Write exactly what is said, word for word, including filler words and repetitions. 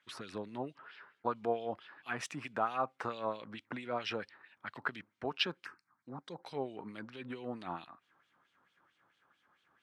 sezónnu, lebo aj z tých dát vyplýva, že ako keby počet útokov medveďov na